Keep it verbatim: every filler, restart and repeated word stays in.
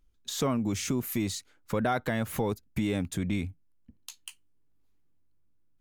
sun go show face for dat kain four p m today.